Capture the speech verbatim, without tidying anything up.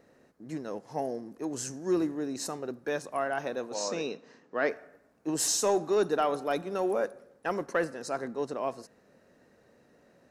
you know, home. It was really, really some of the best art I had ever Quality. seen, right? It was so good that I was like, you know what? I'm a president, so I could go to the office.